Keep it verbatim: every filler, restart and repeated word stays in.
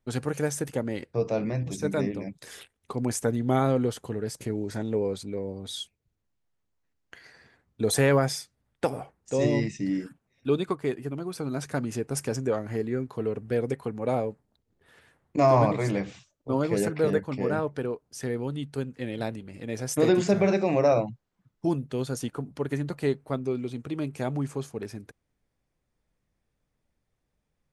No sé por qué la estética me Totalmente, es gusta tanto. increíble. Cómo está animado, los colores que usan los, los, los Evas, todo, todo. Sí, sí. Lo único que, que no me gustan son las camisetas que hacen de Evangelio en color verde con morado. No, No me gusta. horrible. No me Ok, gusta el ok, verde con ok. morado, pero se ve bonito en, en el anime, en esa ¿No te gusta el estética. verde con morado? Juntos, así como, porque siento que cuando los imprimen queda muy fosforescente.